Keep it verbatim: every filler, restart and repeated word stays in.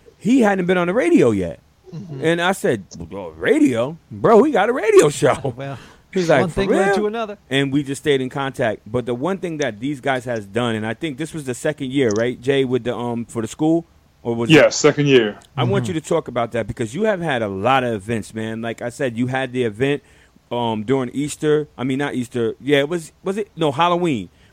he hadn't been on the radio yet. Mm-hmm. And I said, well, radio? Bro, he got a radio show. Well, he's like, one thing led to another. And we just stayed in contact. But the one thing that these guys has done, and I think this was the second year, right, Jay, with the um for the school? Or was yeah, it? second year. I mm-hmm. want you to talk about that because you have had a lot of events, man. Like I said, you had the event um during Easter. I mean, not Easter. Yeah, it was, was it? No, Halloween.